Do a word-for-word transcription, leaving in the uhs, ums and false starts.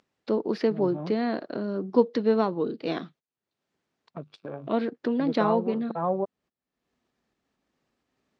तो उसे हाँ, बोलते हाँ। हैं अ, गुप्त विवाह बोलते हैं। अच्छा, और तुम ना ये कहाँ जाओगे हुआ ना कहाँ हुआ?